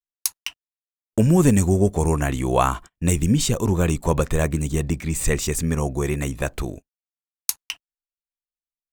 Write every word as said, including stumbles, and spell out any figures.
Umuthi ni gugukorwo na riũa na ithimi cia ũrugarĩ kwambatĩra nginyagia degree Celsius mĩrongo ĩrĩ na ithatũ.